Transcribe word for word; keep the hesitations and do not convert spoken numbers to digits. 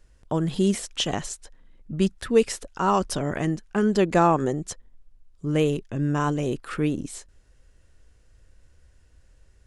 On his chest, betwixt outer and undergarment, lay a Malay creese.